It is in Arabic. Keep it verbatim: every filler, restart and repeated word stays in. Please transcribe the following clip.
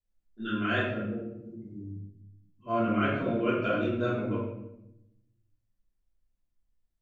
انا معاك في موضوع التعليم. اه انا معاك في موضوع التعليم ده موضوع